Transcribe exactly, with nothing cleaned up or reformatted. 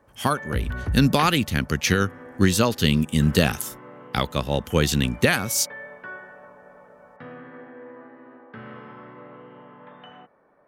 heart rate, and body temperature, resulting in death. Alcohol poisoning deaths